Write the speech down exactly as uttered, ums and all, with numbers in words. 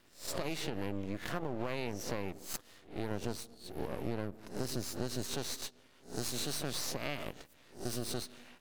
station and you come away and say, you know, just, you know, this is, this is just, this is just so sad. This is just,